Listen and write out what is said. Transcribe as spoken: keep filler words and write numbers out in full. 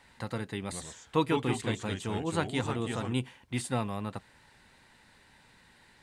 立たれています。東京都医師会会長尾崎治夫さんにリスナーのあなた